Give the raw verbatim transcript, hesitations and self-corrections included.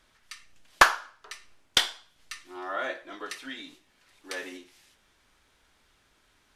All right, number three. Ready,